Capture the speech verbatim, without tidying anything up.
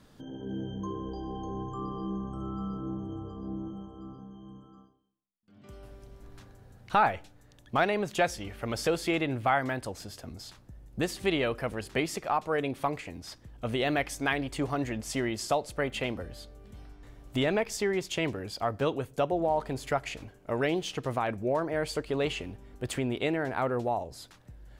Hi, my name is Jesse from Associated Environmental Systems. This video covers basic operating functions of the M X ninety-two hundred series salt spray chambers. The M X series chambers are built with double wall construction, arranged to provide warm air circulation between the inner and outer walls.